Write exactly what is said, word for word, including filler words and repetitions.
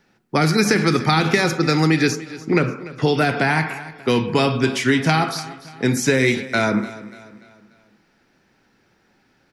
Well, I was going to say for the podcast, but then let me just, I'm going to pull that back, go above the treetops, and say, um,